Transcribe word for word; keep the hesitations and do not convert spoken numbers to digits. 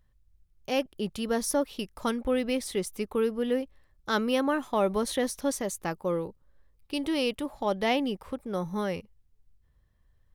এক ইতিবাচক শিক্ষণ পৰিৱেশ সৃষ্টি কৰিবলৈ আমি আমাৰ সৰ্বশ্ৰেষ্ঠ চেষ্টা কৰোঁ কিন্তু এইটো সদায় নিখুঁত নহয়।